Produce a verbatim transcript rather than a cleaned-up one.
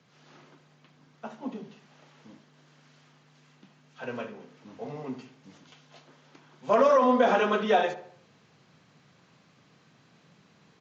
atfudenki hadamadi o munti valoro mumbe hadamadi yale